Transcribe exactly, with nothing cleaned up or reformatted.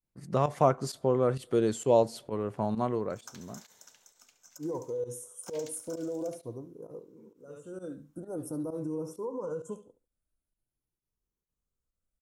Daha farklı sporlar, hiç böyle su altı sporları falan, onlarla uğraştın mı? Yok, e, su altı sporuyla uğraşmadım. Ya, ya şöyle, bilmiyorum sen daha önce uğraştın ama yani çok